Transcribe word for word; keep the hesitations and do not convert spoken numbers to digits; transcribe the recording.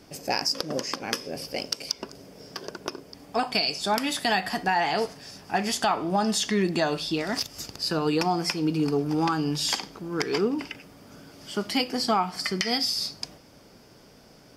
fast motion, I'm gonna think. Okay, so I'm just gonna cut that out. I just got one screw to go here, so you'll only see me do the one screw. So take this off. So this